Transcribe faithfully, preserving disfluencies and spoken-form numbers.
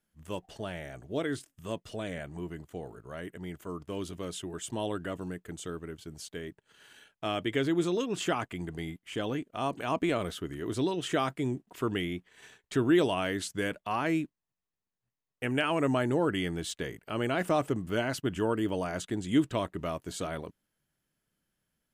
the plan? What is the plan moving forward, right? I mean, for those of us who are smaller government conservatives in the state, uh, because it was a little shocking to me, Shelley. I'll, I'll be honest with you. It was a little shocking for me to realize that I am now in a minority in this state. I mean, I thought the vast majority of Alaskans, you've talked about the silent